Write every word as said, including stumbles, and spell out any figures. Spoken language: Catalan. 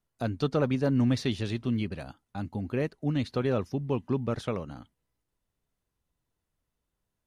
En tota la vida només he llegit un llibre, en concret una història del Futbol Club Barcelona.